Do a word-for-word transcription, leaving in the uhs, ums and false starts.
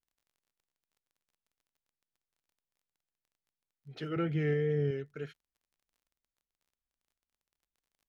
Yo creo que pref-